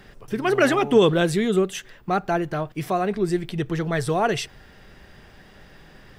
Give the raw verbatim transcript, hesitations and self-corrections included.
Mas o Brasil matou, o Brasil e os outros mataram e tal. E falaram, inclusive, que depois de algumas horas...